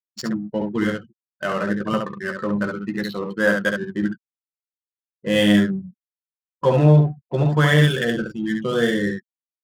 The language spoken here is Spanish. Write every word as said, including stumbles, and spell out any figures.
Sí, un poco curioso. Ahora que tengo la oportunidad de preguntarte a ti que sos de, de Argentina. Eh, ¿cómo, cómo fue el, el recibimiento de,